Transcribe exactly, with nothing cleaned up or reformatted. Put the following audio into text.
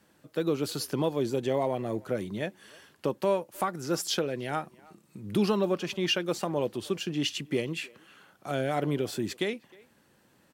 tego, że systemowość zadziałała na Ukrainie, to to fakt zestrzelenia dużo nowocześniejszego samolotu S U trzydzieści pięć armii rosyjskiej